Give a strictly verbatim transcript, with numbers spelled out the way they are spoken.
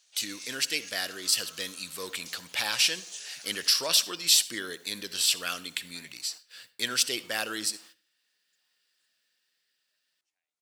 to Interstate Batteries has been evoking compassion and a trustworthy spirit into the surrounding communities. Interstate Batteries